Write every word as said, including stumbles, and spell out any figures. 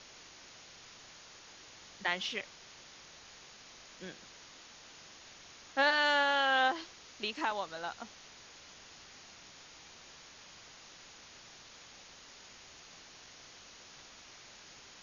男士，嗯，呃，离开我们了。